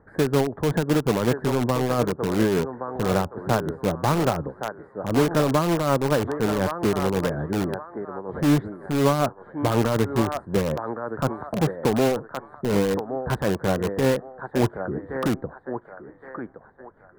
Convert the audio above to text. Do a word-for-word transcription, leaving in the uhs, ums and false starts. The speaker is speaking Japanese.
セゾン、当社グループマネーセゾンバンガードというこのラップサービスはバンガード、アメリカのバンガードが一緒にやっているものであり、品質はバンガード品質で、かつコストも、えー、他社に比べて大きく低いと。